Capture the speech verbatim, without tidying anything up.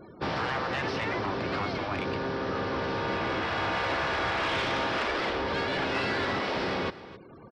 Then signal because the wake.